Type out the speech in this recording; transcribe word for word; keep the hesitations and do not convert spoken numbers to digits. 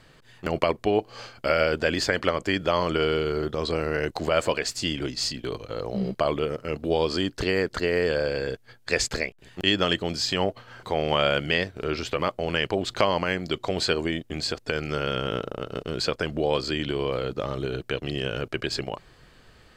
Mais on ne parle pas euh, d'aller s'implanter dans le dans un couvert forestier là, ici. Là. Euh, on parle d'un boisé très, très euh, restreint. Et dans les conditions qu'on euh, met, euh, justement, on impose quand même de conserver une certaine, euh, un certain boisé là, dans le permis euh, P P C M O A.